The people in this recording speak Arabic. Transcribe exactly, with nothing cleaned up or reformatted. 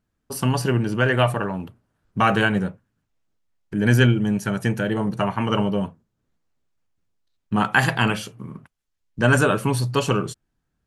الممثل المصري بالنسبه لي جعفر العمدة، بعد يعني ده، اللي نزل من سنتين تقريبا بتاع محمد رمضان. مع أخ... انا ش... ده نزل ألفين وستاشر.